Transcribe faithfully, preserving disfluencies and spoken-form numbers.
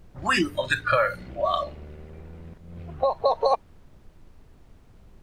Wheel of the car. Wow.